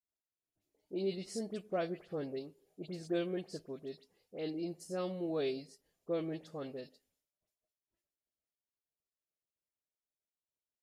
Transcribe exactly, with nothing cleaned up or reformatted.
In addition to private funding, it is government-supported and in some ways government-funded.